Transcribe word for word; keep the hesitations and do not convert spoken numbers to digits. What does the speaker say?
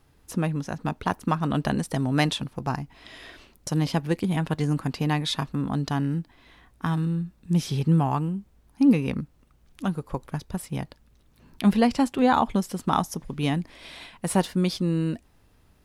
zum Beispiel muss erstmal Platz machen und dann ist der Moment schon vorbei. Sondern ich habe wirklich einfach diesen Container geschaffen und dann ähm, mich jeden Morgen hingegeben und geguckt, was passiert. Und vielleicht hast du ja auch Lust, das mal auszuprobieren. Es hat für mich einen